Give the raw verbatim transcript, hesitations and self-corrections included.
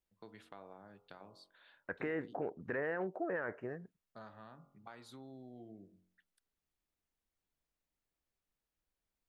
nunca ouvi falar e tal. É Pô, porque e- co- Dré é um conhaque, né? aham, mas o